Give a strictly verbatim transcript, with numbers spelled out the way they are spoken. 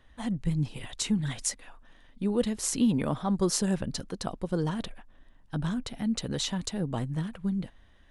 Had been here two nights ago, you would have seen your humble servant at the top of a ladder, about to enter the chateau by that window.